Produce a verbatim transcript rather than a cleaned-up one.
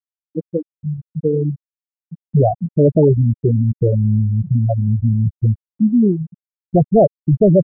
Yeah, so that's always been the same thing. Guess what? He says that's